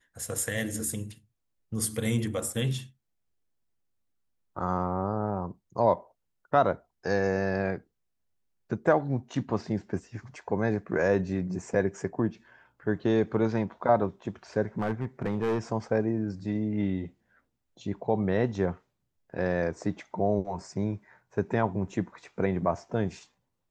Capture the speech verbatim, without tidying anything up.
Essas séries, assim, que nos prende bastante. Ah, ó, cara, é... você tem algum tipo assim específico de comédia, é, de, de série que você curte? Porque, por exemplo, cara, o tipo de série que mais me prende aí são séries de, de comédia, é, sitcom, assim. Você tem algum tipo que te prende bastante?